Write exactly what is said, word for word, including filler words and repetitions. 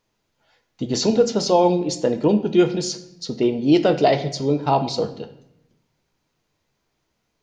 Die Gesundheitsversorgung ist ein Grundbedürfnis, zu dem jeder gleichen Zugang haben sollte.